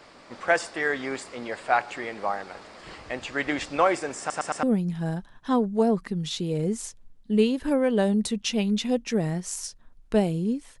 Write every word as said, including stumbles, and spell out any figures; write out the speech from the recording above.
compressed air used in your factory environment, and to reduce noise and sound. Assuring her how welcome she is, leave her alone to change her dress, bathe,